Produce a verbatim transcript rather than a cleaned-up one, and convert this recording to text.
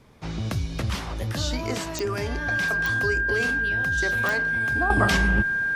She is doing a completely different number.